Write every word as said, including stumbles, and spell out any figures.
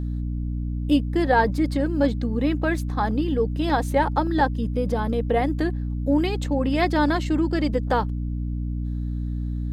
इक राज्य च मजदूरें पर स्थानी लोकें आसेआ हमला कीते जाने परैंत्त उ'नें छोड़ियै जाना शुरू करी दित्ता।